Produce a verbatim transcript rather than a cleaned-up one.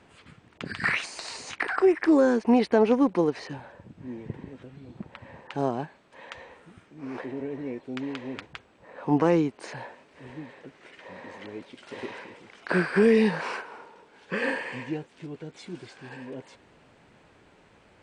Какой класс! Миш, там же выпало все. Нет, это много. А? Нет, он роняет, он не может. Он боится. Зайчик хороший. Какая? Иди от, вот отсюда, что отсюда.